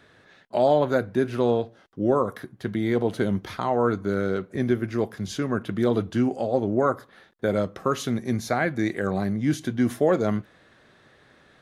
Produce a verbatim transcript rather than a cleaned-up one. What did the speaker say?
all of that digital work to be able to empower the individual consumer to be able to do all the work that a person inside the airline used to do for them.